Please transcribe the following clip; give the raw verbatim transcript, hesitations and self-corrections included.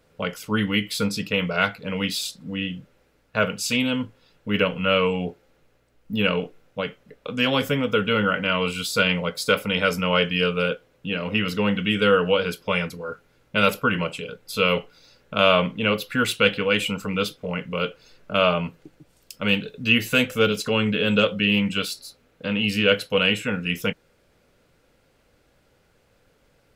like three weeks since he came back, and we we haven't seen him. We don't know, you know, like the only thing that they're doing right now is just saying like Stephanie has no idea that, you know, he was going to be there or what his plans were, and that's pretty much it. So, um, you know, it's pure speculation from this point. But um, I mean, do you think that it's going to end up being just an easy explanation, or do you think